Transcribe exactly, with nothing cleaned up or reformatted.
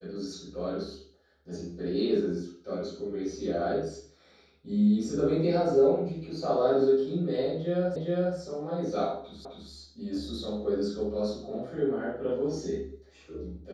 dos escritórios, das empresas, escritórios comerciais. E você também tem razão de que os salários aqui, em média, são mais altos. Isso são coisas que eu posso confirmar para você. Show. Então,